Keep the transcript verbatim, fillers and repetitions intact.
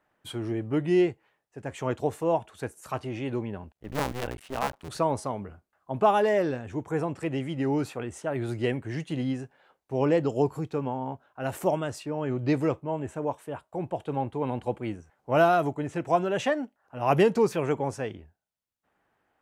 ce jeu est buggé, cette action est trop forte ou cette stratégie est dominante. Eh bien, on vérifiera tout ça ensemble. En parallèle, je vous présenterai des vidéos sur les serious games que j'utilise pour l'aide au recrutement, à la formation et au développement des savoir-faire comportementaux en entreprise. Voilà, vous connaissez le programme de la chaîne? Alors à bientôt sur Je Conseille.